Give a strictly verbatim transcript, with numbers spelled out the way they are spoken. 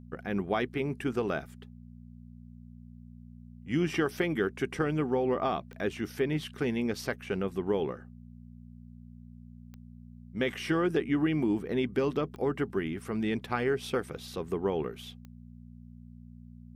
and wiping to the left. Use your finger to turn the roller up as you finish cleaning a section of the roller. Make sure that you remove any buildup or debris from the entire surface of the rollers.